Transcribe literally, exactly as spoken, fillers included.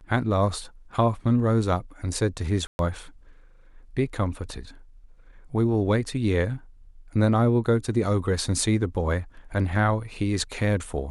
At last Halfman rose up and said to his wife, "Be comforted. We will wait a year, and then I will go to the ogress and see the boy and how he is cared for.